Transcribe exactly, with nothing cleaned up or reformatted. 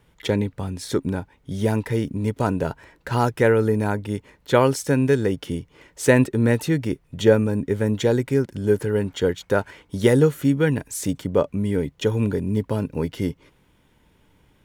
ꯆꯅꯤꯄꯥꯟ ꯁꯨꯞꯅ ꯌꯥꯡꯈꯩ ꯅꯤꯄꯥꯟꯗ ꯈꯥ ꯀꯦꯔꯣꯂꯤꯅꯥꯒꯤ ꯆꯥꯔꯜꯁꯇꯟꯗ ꯂꯩꯈꯤ꯫ ꯁꯦꯟꯠ ꯃꯦꯊ꯭ꯌꯨꯒꯤ ꯖꯔꯃꯟ ꯏꯚꯥꯟꯖꯦꯂꯤꯀꯦꯜ ꯂꯨꯊꯔꯟ ꯆꯔꯆꯇ ꯌꯦꯜꯂꯣ ꯐꯤꯚꯔꯅ ꯁꯤꯈꯤꯕ ꯃꯤꯑꯣꯏ ꯆꯍꯨꯝꯒ ꯅꯤꯄꯥꯟ ꯑꯣꯏꯈꯤ꯫